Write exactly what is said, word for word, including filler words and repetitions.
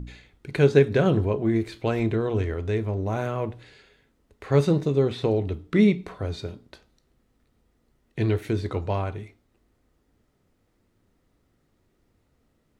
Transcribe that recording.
Because they've done what we explained earlier. They've allowed the presence of their soul to be present in their physical body.